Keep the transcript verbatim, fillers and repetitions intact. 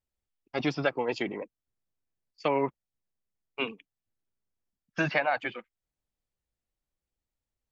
它就是在工业区里面。So， 嗯，之前呢、啊、就是